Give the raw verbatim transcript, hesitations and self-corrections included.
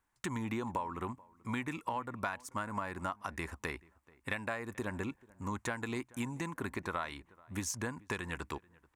Left medium ബൗളറും middle order ബാറ്റ്സ്മാനുമായിരുന്ന അദ്ദേഹത്തെ രണ്ടായിരത്തി രണ്ടിൽ നൂറ്റാണ്ടിലെ ഇന്ത്യൻ ക്രിക്കറ്ററായി വിസ്ഡൻ തിരഞ്ഞെടുത്തു.